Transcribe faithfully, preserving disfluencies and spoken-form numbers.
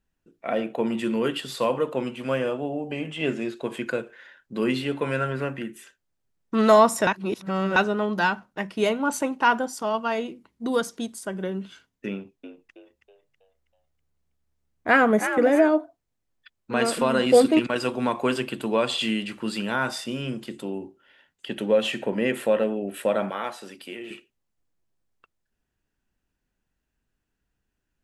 Aí come de noite, sobra, come de manhã ou meio-dia. Às vezes co- fica dois dias comendo a mesma pizza. Nossa, aqui em casa não dá. Aqui é uma sentada só, vai duas pizzas grandes. Sim. Ah, mas que legal. Mas fora Um isso, ponto tem mais alguma coisa que tu gosta de, de cozinhar, assim, que tu, que tu gosta de comer, fora o, fora massas e queijo?